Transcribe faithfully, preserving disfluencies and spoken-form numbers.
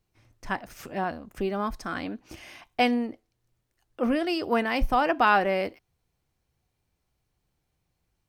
t- uh, freedom of time. And really, when I thought about it,